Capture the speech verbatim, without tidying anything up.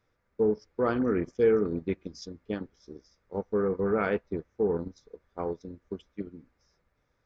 Both primary Fairleigh Dickinson campuses offer a variety of forms of housing for students.